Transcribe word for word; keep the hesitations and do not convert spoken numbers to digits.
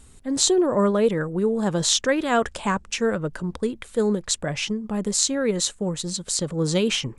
And sooner or later we will have a straight-out capture of a complete film expression by the serious forces of civilization.